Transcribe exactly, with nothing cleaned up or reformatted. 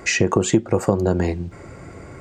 così profondamente